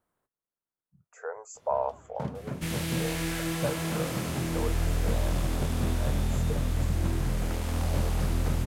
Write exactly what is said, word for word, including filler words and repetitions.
Trim spa formerly contained a bedroom, storage van, and states.